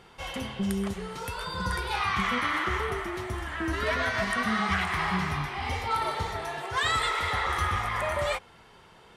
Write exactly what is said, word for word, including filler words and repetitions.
Julia!